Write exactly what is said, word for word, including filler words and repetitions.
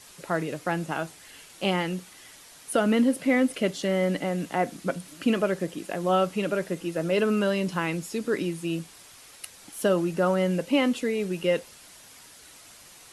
party at a friend's house. And so I'm in his parents' kitchen, and I, peanut butter cookies. I love peanut butter cookies. I made them a million times, super easy. So we go in the pantry, we get